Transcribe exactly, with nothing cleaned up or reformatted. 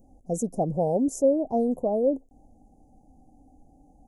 "Has he come home, sir?" I inquired.